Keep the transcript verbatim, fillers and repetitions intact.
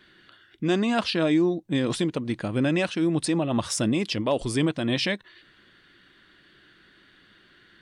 נניח שהיו אה, עושים את הבדיקה, ונניח שהיו מוצאים על המחסנית שבה אוחזים את הנשק,